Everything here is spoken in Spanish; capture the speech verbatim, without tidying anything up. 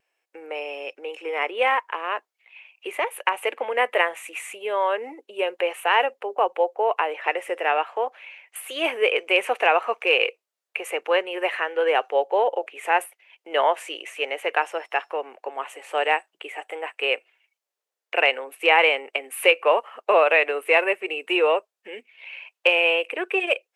me, me inclinaría a quizás hacer como una transición y empezar poco a poco a dejar ese trabajo. Sí es de, de esos trabajos que, que se pueden ir dejando de a poco, o quizás no, si, si en ese caso estás com, como asesora, quizás tengas que renunciar en, en seco o renunciar definitivo. ¿Mm? Eh, creo que